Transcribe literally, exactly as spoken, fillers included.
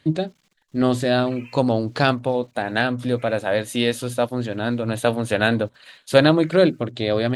no sea un, como un campo tan amplio para saber si eso está funcionando o no está funcionando. Suena muy cruel porque obviamente